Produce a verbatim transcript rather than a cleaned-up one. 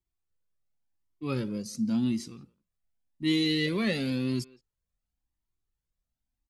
Ouais, bah, c'est une dinguerie ça. Mais ouais, euh,